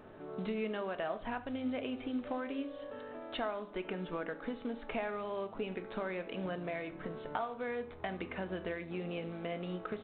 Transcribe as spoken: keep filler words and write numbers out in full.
Do you know what else happened in the eighteen forties? Charles Dickens wrote A Christmas Carol, Queen Victoria of England married Prince Albert, and because of their union, many Christmas